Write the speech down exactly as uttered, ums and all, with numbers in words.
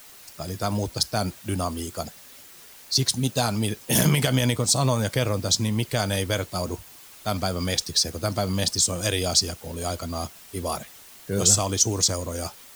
Eli tämä muuttaisi tämän dynamiikan. Siksi mitään, minkä minä niin sanon ja kerron tässä, niin mikään ei vertaudu tämän päivän mestikseen, kun tämän päivän mestis on eri asia kuin oli aikanaan Ivari, Kyllä. jossa oli suurseuroja